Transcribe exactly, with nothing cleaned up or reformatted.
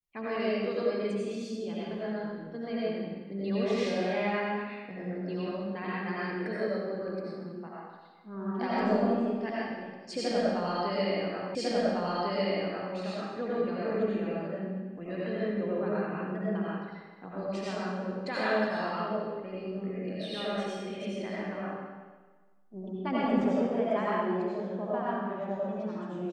它会做的更精细一点，分的很分类很牛舌呀，什么牛哪里哪里各个部位不同地方，嗯，然后它切的很薄，对，然后切的很薄，对，然后上肉比较肉质比较更，我觉得更柔软吧，嫩吧。然后吃完后炸了烤完后可以就是也需要一些配一些蘸料。嗯，那你平时会在家里面就是做饭吗？还是说经常出去